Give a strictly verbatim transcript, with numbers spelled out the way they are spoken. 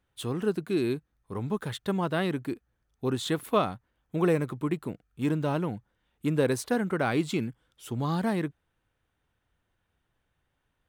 சொல்றதுக்கு ரொம்ப கஷ்டமா தான் இருக்கு. ஒரு செஃப்பா உங்கள எனக்கு பிடிக்கும், இருந்தாலும் இந்த ரெஸ்டாரண்டோட ஹைஜீன் சுமாரா இருக்கு.